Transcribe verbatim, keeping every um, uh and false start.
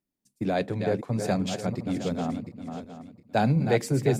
die Leitung der Konzernstrategie übernahm. Dann wechselte